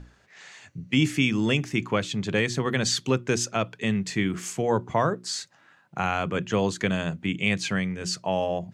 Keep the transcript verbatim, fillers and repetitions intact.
Beefy, lengthy question today, so we're going to split this up into four parts, uh, but Joel's going to be answering this all